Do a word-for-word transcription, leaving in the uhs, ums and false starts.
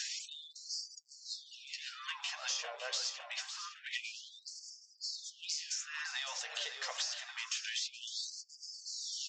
Killer Shadows is going to be fun. They all think Kid Crocs is going to be introducing